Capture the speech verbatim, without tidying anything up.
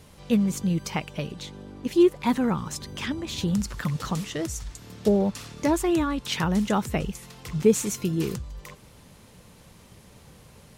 In this new tech age, if you've ever asked, can machines become conscious? Or does A I challenge our faith? This is for you.